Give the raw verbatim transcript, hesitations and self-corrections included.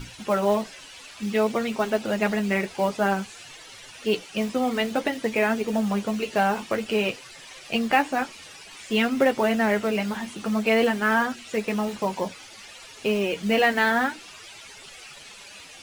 por vos. Yo por mi cuenta tuve que aprender cosas que en su momento pensé que eran así como muy complicadas, porque en casa siempre pueden haber problemas, así como que de la nada se quema un foco. Eh, de la nada